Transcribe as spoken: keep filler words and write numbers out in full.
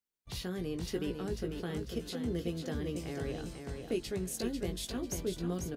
Shine into the open-plan kitchen living dining area, featuring stone bench tops with modern